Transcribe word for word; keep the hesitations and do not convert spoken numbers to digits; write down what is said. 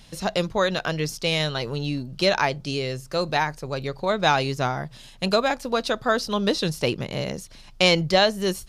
It's important to understand, like, when you get ideas, go back to what your core values are and go back to what your personal mission statement is. And does this